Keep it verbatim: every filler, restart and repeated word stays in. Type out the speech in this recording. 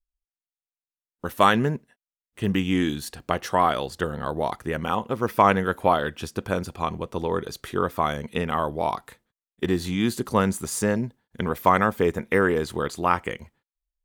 Refinement can be used by trials during our walk. The amount of refining required just depends upon what the Lord is purifying in our walk. It is used to cleanse the sin and refine our faith in areas where it's lacking.